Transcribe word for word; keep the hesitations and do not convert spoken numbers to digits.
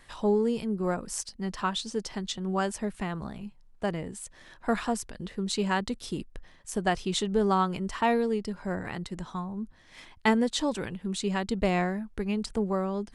Wholly engrossed, Natasha's attention was her family, that is, her husband, whom she had to keep so that he should belong entirely to her and to the home, and the children whom she had to bear, bring into the world,